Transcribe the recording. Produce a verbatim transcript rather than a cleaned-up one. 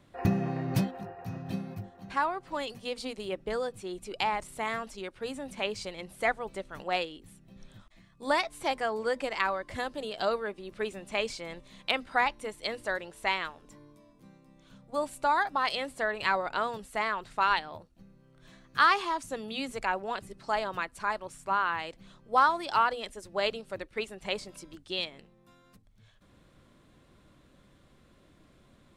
PowerPoint gives you the ability to add sound to your presentation in several different ways. Let's take a look at our company overview presentation and practice inserting sound. We'll start by inserting our own sound file. I have some music I want to play on my title slide while the audience is waiting for the presentation to begin.